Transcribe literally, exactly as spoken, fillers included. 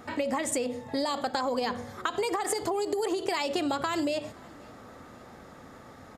अपने घर से लापता हो गया। अपने घर से थोड़ी दूर ही किराए के मकान में